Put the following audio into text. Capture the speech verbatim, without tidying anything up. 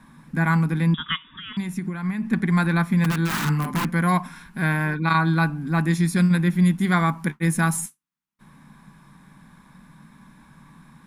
daranno delle indicazioni sicuramente prima della fine dell'anno, poi però eh, la, la- la decisione definitiva va presa a